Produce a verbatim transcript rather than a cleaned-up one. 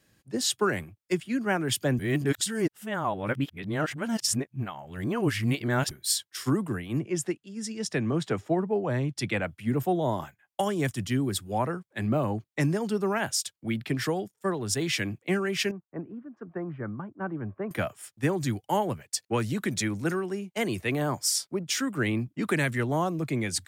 This spring, if you'd rather spend True Green is the easiest and most affordable way to get a beautiful lawn. All you have to do is water and mow, and they'll do the rest. Weed control, fertilization, aeration, and even some things you might not even think of. They'll do all of it, while you can do literally anything else. With True Green, you can have your lawn looking as